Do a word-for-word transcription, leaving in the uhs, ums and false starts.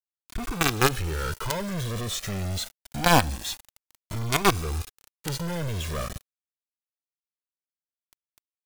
People who live here call these little streams nannies, and one of them is Nanny's Run.